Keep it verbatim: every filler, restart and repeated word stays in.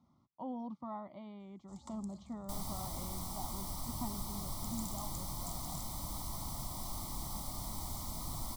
old for our age or so mature for our age. That was the kind of thing that he dealt with.